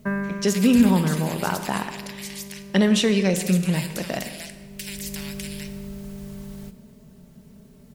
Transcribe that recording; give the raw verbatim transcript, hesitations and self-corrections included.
Just being vulnerable about that. And I'm sure you guys can connect with it.